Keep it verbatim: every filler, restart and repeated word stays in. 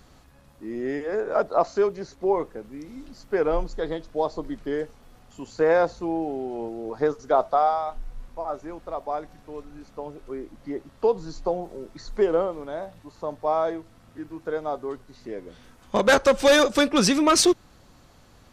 e a, a seu dispor, cara, e esperamos que a gente possa obter sucesso, resgatar, fazer o trabalho que todos estão, que todos estão esperando, né, do Sampaio e do treinador que chega. Roberto, foi, foi inclusive uma surpresa